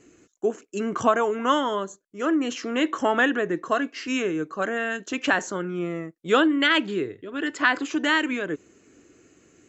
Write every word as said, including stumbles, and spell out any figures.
گفت این کار اوناست، یا نشونه کامل بده کار کیه یا کار چه کسانیه، یا نگه یا بره تحتشو در بیاره.